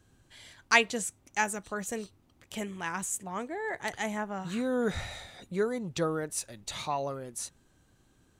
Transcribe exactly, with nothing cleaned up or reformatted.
I just, as a person, can last longer. I, I have a... Your, your endurance and tolerance